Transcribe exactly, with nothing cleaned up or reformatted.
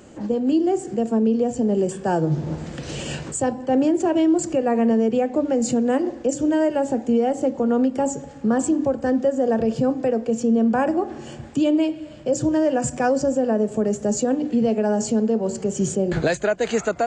de miles de familias en el estado. También sabemos que la ganadería convencional es una de las actividades económicas más importantes de la región, pero que sin embargo tiene, es una de las causas de la deforestación y degradación de bosques y selvas. La estrategia estatal